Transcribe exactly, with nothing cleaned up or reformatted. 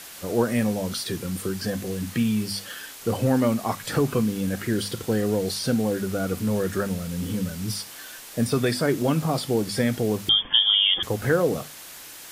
or analogs to them. For example, in bees, the hormone octopamine appears to play a role similar to that of noradrenaline in humans. And so they cite one possible example of parallel.